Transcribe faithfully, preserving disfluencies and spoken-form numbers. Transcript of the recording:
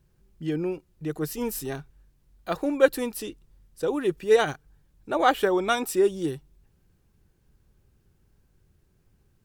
mmienu de kɔsi nsia. Ahum bɛtu nti, sɛ worepie a, na wahwɛ wo nanteɛ yie.